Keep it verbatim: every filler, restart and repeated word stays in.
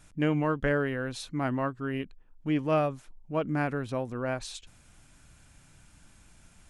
No more barriers, my Marguerite. We love, what matters all the rest?